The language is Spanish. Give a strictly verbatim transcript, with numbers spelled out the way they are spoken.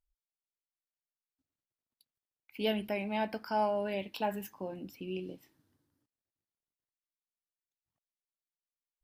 Sí, a mí también me ha tocado ver clases con civiles.